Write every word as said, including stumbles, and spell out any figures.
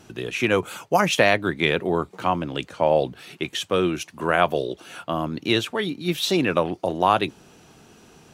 this. You know, washed aggregate, or commonly called exposed gravel, um, is where you, you've seen it a, a lot in